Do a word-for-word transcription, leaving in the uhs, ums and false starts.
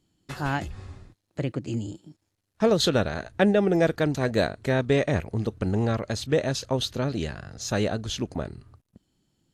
berikut ini. Halo saudara, Anda mendengarkan Saga K B R untuk pendengar S B S Australia. Saya Agus Lukman.